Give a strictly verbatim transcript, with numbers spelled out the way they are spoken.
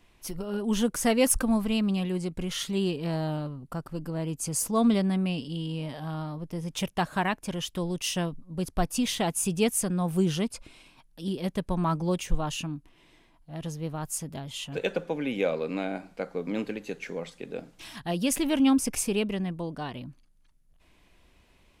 Уже к советскому времени люди пришли, э, как вы говорите, сломленными, и э, вот эта черта характера, что лучше быть потише, отсидеться, но выжить, и это помогло чувашам развиваться дальше. Это повлияло на такой менталитет чувашский, да. Если вернемся к Серебряной Болгарии.